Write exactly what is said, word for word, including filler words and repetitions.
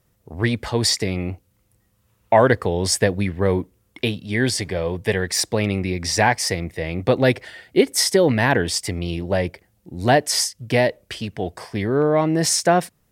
reposting articles that we wrote eight years ago that are explaining the exact same thing. But like, it still matters to me. Like, let's get people clearer on this stuff.